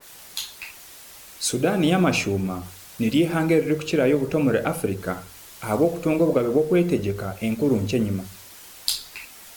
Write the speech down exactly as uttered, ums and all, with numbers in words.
Sudaani y'amashuuma niryo ihanga eriri kukirayo obuto muri Afrika ahabw'okutunga obugabe bw'okwetegyeka enkurunkye enyima.